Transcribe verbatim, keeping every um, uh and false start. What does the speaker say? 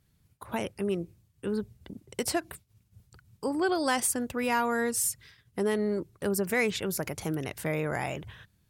quite, I mean, it was, it took a little less than three hours. And then it was a very, it was like a ten minute ferry ride.